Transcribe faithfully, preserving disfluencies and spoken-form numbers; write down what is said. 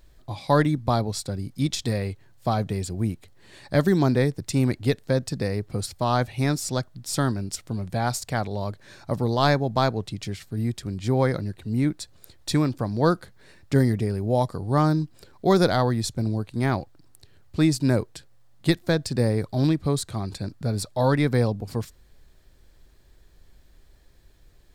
a hearty Bible study each day, five days a week. Every Monday, the team at Get Fed Today posts five hand-selected sermons from a vast catalog of reliable Bible teachers for you to enjoy on your commute, to and from work, during your daily walk or run, or that hour you spend working out. Please note, Get Fed Today only posts content that is already available for